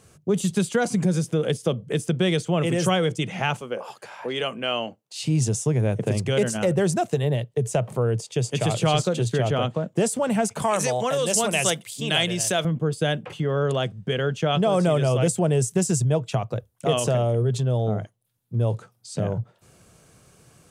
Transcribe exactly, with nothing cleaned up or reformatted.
Which is distressing because it's the it's the it's the biggest one. If it we is. try, we have to eat half of it. Oh god! Well, you don't know. Jesus, look at that if thing. It's good it's, or not. It, there's nothing in it except for it's just it's cho- just chocolate. It's just, just chocolate. chocolate. This one has caramel. Is it one of those ones that's like ninety-seven percent pure, like bitter chocolate? No, no, no. Like... This one is this is milk chocolate. It's oh, okay. uh, original right. milk. So. Yeah.